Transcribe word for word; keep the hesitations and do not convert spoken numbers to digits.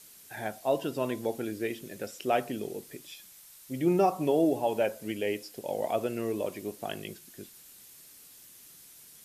have ultrasonic vocalization at a slightly lower pitch. We do not know how that relates to our other neurological findings because